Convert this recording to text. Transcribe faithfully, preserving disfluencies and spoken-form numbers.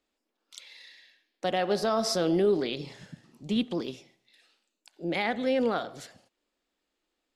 But I was also newly, deeply, madly in love